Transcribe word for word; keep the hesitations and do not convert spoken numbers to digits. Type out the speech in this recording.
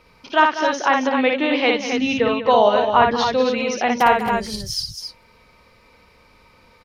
Praxis and the Metalhead's leader, Core, are the story's antagonists.